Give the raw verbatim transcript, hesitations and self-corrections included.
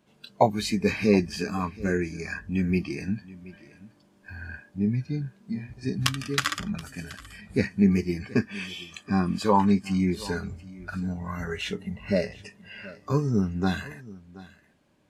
Obviously the heads are very uh, Numidian. Uh, Numidian? Yeah, is it Numidian? What am I looking at? Yeah, Numidian. um, so I'll need to use um, a more Irish looking head. Other than that,